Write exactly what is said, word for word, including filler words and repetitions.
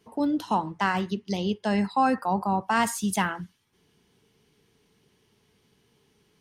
觀塘大業里對開嗰個巴士站